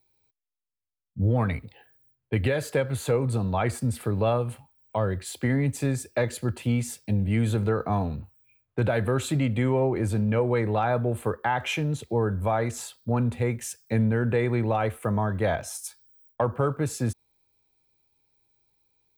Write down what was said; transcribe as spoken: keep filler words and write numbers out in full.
Warning: the guest episodes on License for Love are experiences, expertise, and views of their own. The Diversity Duo is in no way liable for actions or advice one takes in their daily life from our guests. Our purpose is